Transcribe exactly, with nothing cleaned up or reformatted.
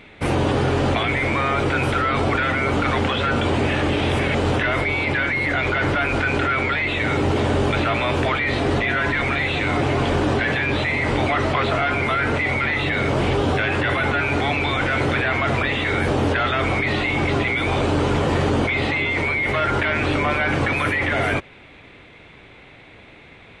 Panglima Tentera Udara ke dua puluh satu, kami dari Angkatan Tentera Malaysia bersama Polis Diraja Malaysia, Agensi Penguatkuasaan Maritim Malaysia dan Jabatan Bomba dan Penyelamat Malaysia dalam misi istimewa. Misi mengibarkan semangat kemerdekaan.